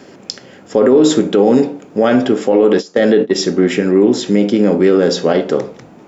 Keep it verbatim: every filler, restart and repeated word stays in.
For those who don't want to follow the standard distribution rules, making a will is vital.